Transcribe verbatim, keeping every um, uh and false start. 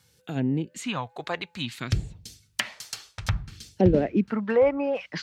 anni si occupa di P F A S. Allora, i problemi